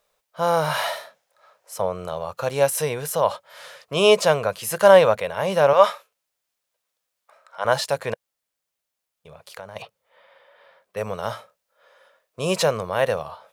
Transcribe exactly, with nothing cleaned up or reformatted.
はあ、そんなわかりやすい嘘、兄ちゃんが気づかないわけないだろ。話したくないには聞かない。でもな、兄ちゃんの前では